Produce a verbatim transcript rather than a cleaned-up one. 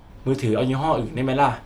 มือถือเอายี่ห้ออื่นได้ไหมล่ะ